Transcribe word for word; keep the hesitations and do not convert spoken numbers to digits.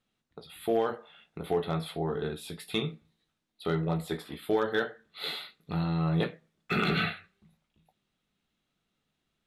That's a four, and the four times four is sixteen. So we have one hundred sixty-four here. Uh, yep.